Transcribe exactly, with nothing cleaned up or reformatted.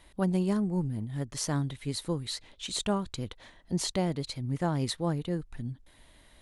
When the young woman heard the sound of his voice, she started and stared at him with eyes wide open.